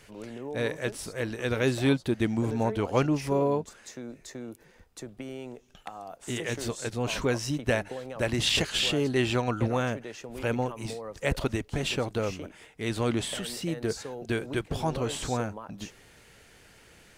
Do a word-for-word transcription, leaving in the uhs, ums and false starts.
Elle, elle, elle résulte des mouvements de renouveau. Et elles ont, elles ont choisi d'aller chercher les gens loin, vraiment être des pêcheurs d'hommes. Et ils ont eu le souci de, de, de prendre soin du,